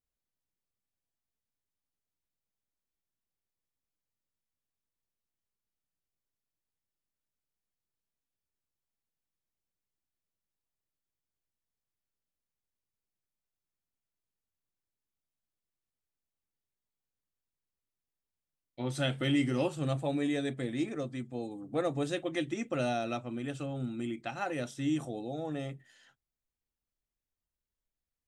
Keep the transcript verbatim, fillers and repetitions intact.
O sea, es peligroso, una familia de peligro, tipo, bueno, puede ser cualquier tipo, la, la familia son militares, así, jodones.